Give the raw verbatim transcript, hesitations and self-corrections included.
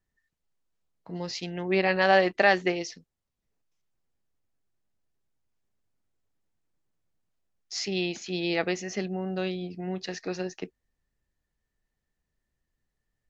como si no hubiera nada detrás de eso. Sí, sí, a veces el mundo y muchas cosas que